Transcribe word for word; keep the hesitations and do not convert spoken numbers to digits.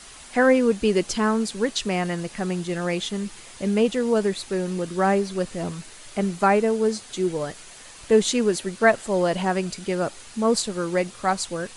Harry would be the town's rich man in the coming generation, and Major Witherspoon would rise with him, and Vida was jubilant, though she was regretful at having to give up most of her Red Cross work.